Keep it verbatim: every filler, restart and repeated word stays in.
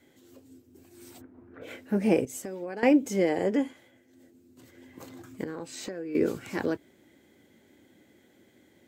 Okay, so what I did, and I'll show you how to look.